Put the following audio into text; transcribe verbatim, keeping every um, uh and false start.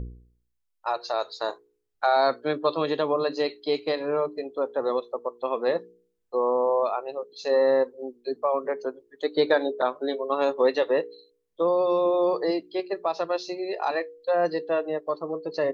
আচ্ছা আচ্ছা। আর তুমি প্রথমে যেটা বললে যে কেকেরও কিন্তু একটা ব্যবস্থা করতে হবে। তো আমি হচ্ছে উম, দুই পাউন্ডের যদি দুইটা কেক আনি তাহলে মনে হয় হয়ে যাবে। তো এই কেকের পাশাপাশি আরেকটা যেটা নিয়ে কথা বলতে চাই